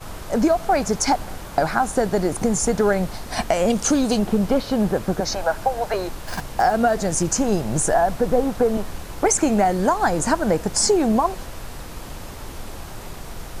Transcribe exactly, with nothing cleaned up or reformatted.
The operator TEPCO has said that it's considering uh, improving conditions at Fukushima for the uh, emergency teams, uh, but they've been risking their lives, haven't they, for two months?